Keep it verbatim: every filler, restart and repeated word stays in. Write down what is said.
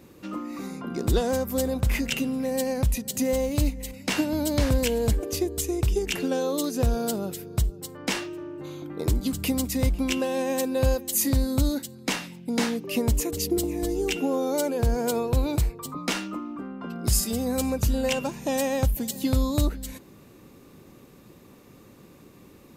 You love what I'm cooking up today. Uh, you take your clothes off, and you can take mine up too. And you can touch me how you wanna. You see how much love I have for you.